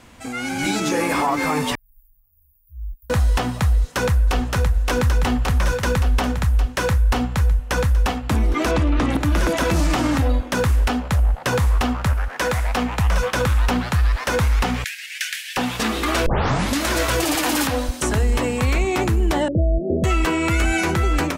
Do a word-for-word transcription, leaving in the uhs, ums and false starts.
D J Hakan.